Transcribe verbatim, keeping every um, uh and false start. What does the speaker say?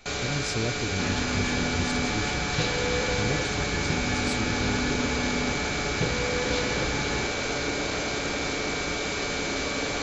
and is selected an educational institution, the next represent as a suitable employment.